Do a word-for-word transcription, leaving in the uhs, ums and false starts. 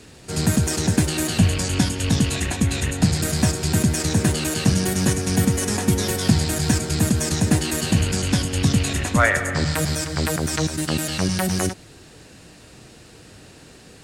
Quiet.